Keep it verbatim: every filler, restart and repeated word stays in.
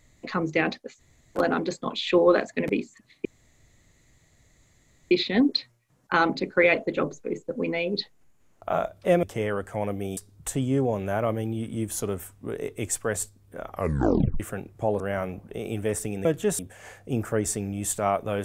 comes down to the scale, and I'm just not sure that's going to be sufficient um, to create the jobs boost that we need. Uh, Emma, care economy, to you on that, I mean, you, you've sort of expressed uh, different policy around investing in, but just increasing Newstart, those